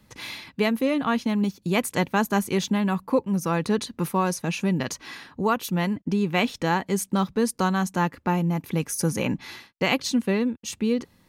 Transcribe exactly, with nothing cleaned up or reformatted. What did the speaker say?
Wir empfehlen euch nämlich jetzt etwas, das ihr schnell noch gucken solltet, bevor es verschwindet. Watchmen, die Wächter, ist noch bis Donnerstag bei Netflix zu sehen. Der Actionfilm spielt